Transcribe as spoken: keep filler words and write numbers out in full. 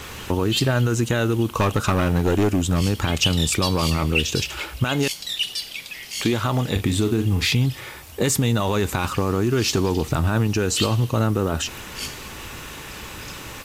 آقای تیراندازی کرده بود، کارت خبرنگاری روزنامه پرچم اسلام رو هم همراهش داشت. من توی همون اپیزود نوشین اسم این آقای فخرآرایی رو اشتباه گفتم، همینجا اصلاح میکنم، ببخشید.